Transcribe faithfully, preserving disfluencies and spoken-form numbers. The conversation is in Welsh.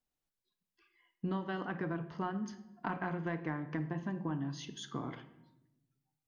Nofel ar gyfer plant a'r arddegau gan Bethan Gwanas yw Sgor.